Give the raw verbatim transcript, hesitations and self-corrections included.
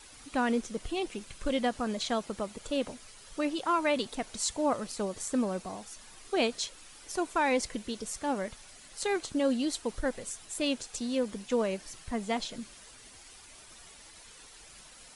gone into the pantry to put it up on the shelf above the table, where he already kept a score or so of similar balls, which, so far as could be discovered, served no useful purpose save to yield the joy of possession.